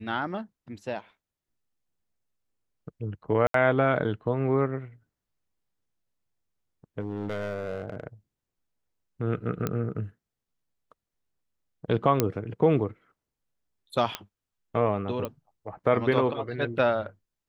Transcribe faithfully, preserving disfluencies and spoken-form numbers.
نعامة، تمساح. الكوالا، الكونغر، ال م- م- م- م. الكونغر الكونغر. صح. اه انا كنت دورك. محتار انا ما بينه وما توقعتش بين ال... انت